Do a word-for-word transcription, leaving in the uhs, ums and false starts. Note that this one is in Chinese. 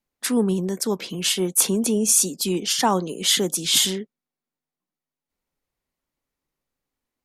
著名的作品是情景喜剧《少女设计师》。